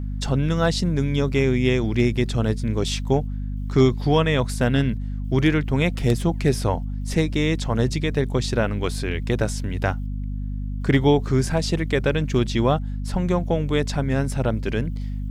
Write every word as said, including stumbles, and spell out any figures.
전능하신 능력에 의해 우리에게 전해진 것이고 그 구원의 역사는 우리를 통해 계속해서 세계에 전해지게 될 것이라는 것을 깨닫습니다. 그리고 그 사실을 깨달은 조지와 성경 공부에 참여한 사람들은